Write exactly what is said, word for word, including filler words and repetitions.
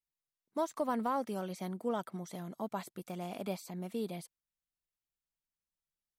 Moskovan valtiollisen Gulag-museon opas pitelee edessämme viides